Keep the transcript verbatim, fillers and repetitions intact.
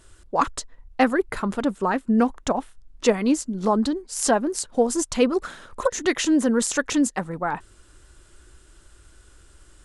What? Every comfort of life knocked off? Journeys, London, servants, horses, table, contradictions and restrictions everywhere.